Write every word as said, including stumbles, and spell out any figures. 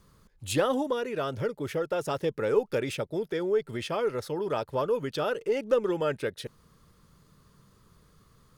જ્યાં હું મારી રાંધણ કુશળતા સાથે પ્રયોગ કરી શકું તેવું એક વિશાળ રસોડું રાખવાનો વિચાર એકદમ રોમાંચક છે.